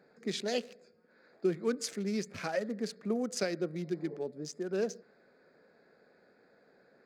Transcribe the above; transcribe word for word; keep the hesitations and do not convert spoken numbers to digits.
Geschlecht. Durch uns fließt heiliges Blut seit der Wiedergeburt. Wisst ihr das?